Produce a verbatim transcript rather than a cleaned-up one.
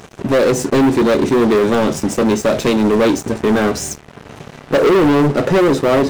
but it's only if you like if you want to be advanced and suddenly start changing the weights and stuff for your mouse. But all in all, appearance-wise,